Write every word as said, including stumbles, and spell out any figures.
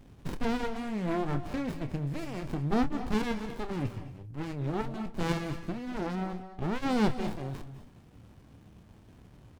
Finally, you will choose the convenience of mobile payment installation to bring your employees to your own or your offices